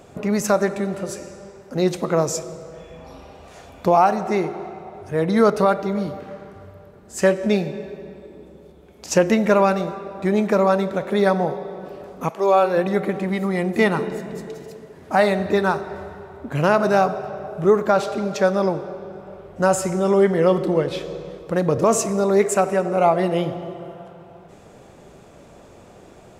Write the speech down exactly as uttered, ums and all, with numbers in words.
TV સાથે tune થશે અને એ જ પકડાશે. તો આ રીતે રેડિયો અથવા ટીવી સેટની સેટિંગ કરવાની, ટ્યુનિંગ કરવાની પ્રક્રિયામાં આપણું આ રેડિયો કે ટીવીનું એન્ટેના, આ એન્ટેના ઘણા બધા બ્રોડકાસ્ટિંગ ચેનલોના સિગ્નલો એ મેળવતું હોય છે, પણ એ બધા સિગ્નલો એકસાથે અંદર આવે નહીં.